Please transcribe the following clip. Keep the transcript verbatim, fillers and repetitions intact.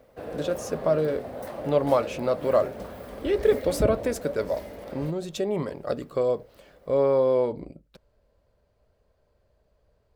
Deja ți se pare normal și natural. E drept, o să ratezi câteva. Nu zice nimeni. Adică... Uh,